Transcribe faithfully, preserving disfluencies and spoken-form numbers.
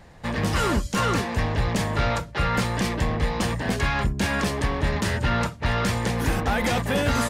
I got pins